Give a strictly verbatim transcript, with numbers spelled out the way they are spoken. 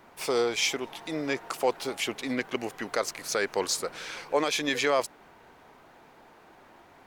wśród innych kwot, wśród innych klubów piłkarskich w całej Polsce. Ona się nie wzięła w